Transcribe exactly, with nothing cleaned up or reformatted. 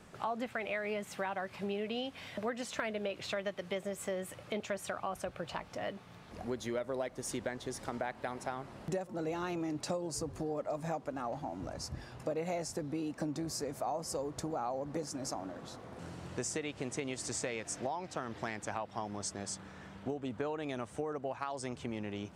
all different areas throughout our community. We're just trying to make sure that the businesses' interests are also protected. Would you ever like to see benches come back downtown? Definitely. I'm in total support of helping our homeless, but it has to be conducive also to our business owners. The city continues to say its long-term plan to help homelessness will be building an affordable housing community